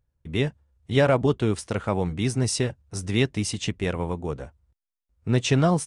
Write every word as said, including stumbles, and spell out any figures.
Я работаю в страховом бизнесе с две тысячи первого года. Начинал с